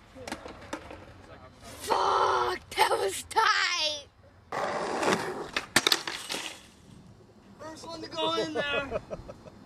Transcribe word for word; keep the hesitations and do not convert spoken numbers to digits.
Fuck, that was tight. First one to go in there.